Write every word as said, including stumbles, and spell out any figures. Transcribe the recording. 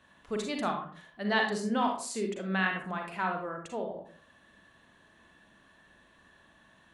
putting it on, and that does not suit a man of my caliber at all.